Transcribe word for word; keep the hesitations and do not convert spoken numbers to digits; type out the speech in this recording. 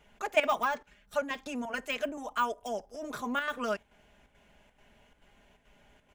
ก็เจ๊บอกว่าเขานัดกี่โมงแล้วเจ๊ก็ดูเอาโอบอุ้มเขามากเลย